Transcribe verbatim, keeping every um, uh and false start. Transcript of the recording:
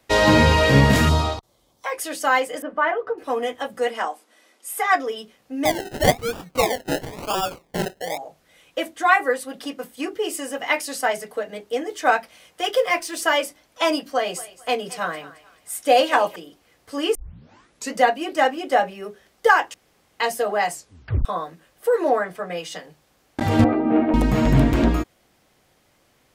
Exercise is a vital component of good health. Sadly, many people don't have it all. If drivers would keep a few pieces of exercise equipment in the truck, they can exercise any place, anytime. Stay healthy. Please to w w w dot s o s dot com for more information.